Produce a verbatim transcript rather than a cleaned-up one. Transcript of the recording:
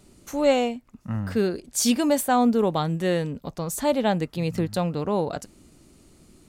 푸의 음. 그 지금의 사운드로 만든 어떤 스타일이라는 느낌이 들 정도로 아주